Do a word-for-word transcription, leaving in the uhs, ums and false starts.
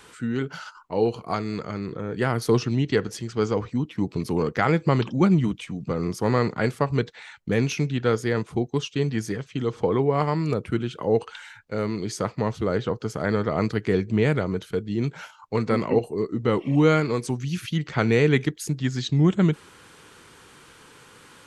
Gefühl auch an, an äh, ja, Social Media beziehungsweise auch YouTube und so. Gar nicht mal mit Uhren-YouTubern, sondern einfach mit Menschen, die da sehr im Fokus stehen, die sehr viele Follower haben, natürlich auch, ähm, ich sag mal, vielleicht auch das eine oder andere Geld mehr damit verdienen und dann Mhm. auch äh, über Uhren und so. Wie viele Kanäle gibt es denn, die sich nur damit